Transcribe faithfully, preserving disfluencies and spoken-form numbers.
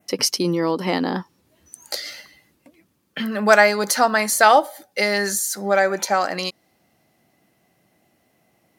sixteen-year-old Hannah? What I would tell myself is what I would tell any